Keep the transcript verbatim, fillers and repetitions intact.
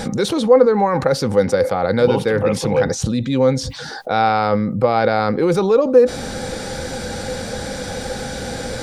This was one of their more impressive wins, I thought. I know Most that there have been some wins. kind of sleepy ones, um, but um, it was a little bit